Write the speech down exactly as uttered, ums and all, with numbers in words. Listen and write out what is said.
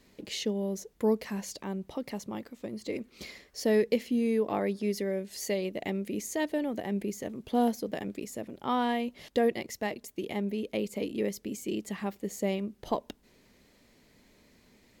Shure's broadcast and podcast microphones do. So if you are a user of, say, the M V seven or the M V seven Plus or the M V seven i, don't expect the M V eighty-eight U S B C to have the same pop.